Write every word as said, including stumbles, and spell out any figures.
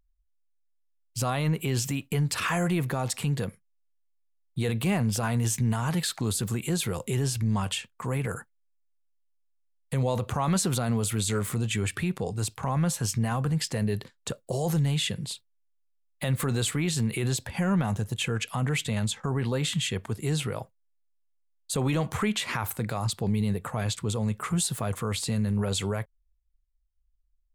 Zion is the entirety of God's kingdom. Yet again, Zion is not exclusively Israel. It is much greater. And while the promise of Zion was reserved for the Jewish people, this promise has now been extended to all the nations. And for this reason, it is paramount that the church understands her relationship with Israel. So we don't preach half the gospel, meaning that Christ was only crucified for our sin and resurrected.